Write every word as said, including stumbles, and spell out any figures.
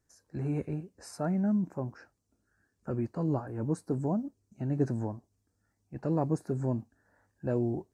اللي هي ايه الساينم فانكشن، فبيطلع يا بوزيتيف واحد يا نيجاتيف واحد، يطلع بوزيتيف واحد لو